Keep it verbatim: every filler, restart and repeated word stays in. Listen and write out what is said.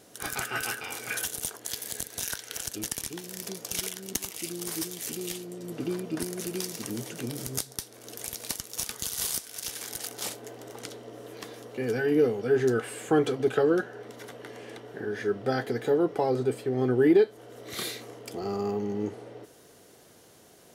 Okay, there you go. There's your front of the cover. There's your back of the cover. Pause it if you want to read it. Um,